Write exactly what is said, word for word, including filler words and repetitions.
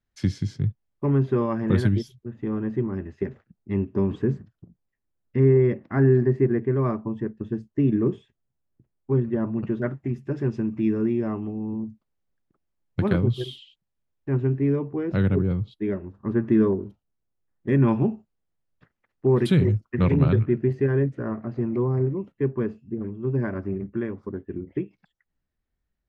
Sí, sí, sí. Comenzó a Parece generar vis- ilustraciones, imágenes, ¿cierto? Entonces, eh, al decirle que lo haga con ciertos estilos, pues ya muchos artistas se han sentido, digamos, bueno, se, han Sacados, se han sentido, pues, agraviados. digamos, han sentido enojo porque Sí, la inteligencia normal. artificial está haciendo algo que, pues, digamos, los dejará sin empleo, por decirlo así.